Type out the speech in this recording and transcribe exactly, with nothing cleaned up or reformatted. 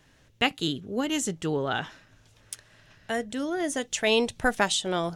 Becky, what is a doula? A doula is a trained professional